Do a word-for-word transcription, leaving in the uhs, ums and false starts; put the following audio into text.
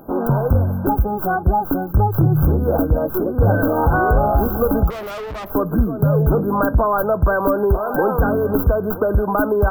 Blessings for blessings, make me see ya, yeah, see ya. This no be gone, I over for B. No be my power, not by money. Won't I any study, tell you, mommy.